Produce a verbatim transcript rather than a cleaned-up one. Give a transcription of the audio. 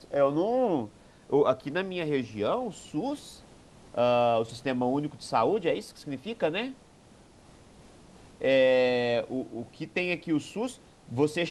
Eu não... Eu, aqui na minha região, o SUS, uh, o Sistema Único de Saúde, é isso que significa, né? É, o, o que tem aqui o SUS, você